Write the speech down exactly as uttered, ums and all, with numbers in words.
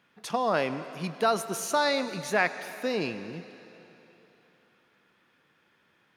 time, he does the same exact thing,